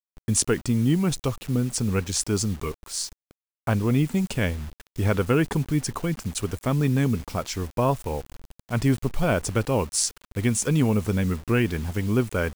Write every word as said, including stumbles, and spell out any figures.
inspecting numerous documents and registers and books, and when evening came, he had a very complete acquaintance with the family nomenclature of Barthorpe, and he was prepared to bet odds against anyone of the name of Braden having lived there